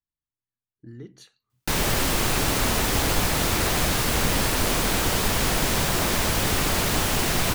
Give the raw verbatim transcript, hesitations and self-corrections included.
Lit.